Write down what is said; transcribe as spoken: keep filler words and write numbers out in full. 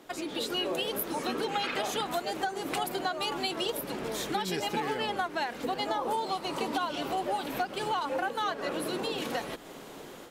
Пішли в відступ, ви думаєте, що вони дали просто на мирний відступ? Наші не могли наверх, вони на голови кидали, вогонь, факела, гранати, розумієте?